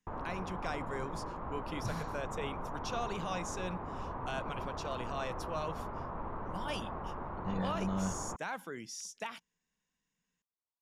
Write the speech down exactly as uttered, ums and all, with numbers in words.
Angel Gabriels, Will Cusack at thirteenth. Charlie Hyson, uh, managed by Charlie High at twelfth. Mike, yeah, Mike no. Stavrou, stat.